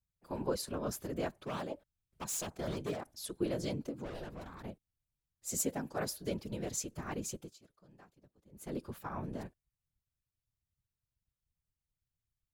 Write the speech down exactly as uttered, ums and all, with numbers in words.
con voi sulla vostra idea attuale, passate all'idea su cui la gente vuole lavorare. Se siete ancora studenti universitari, siete circondati da potenziali co-founder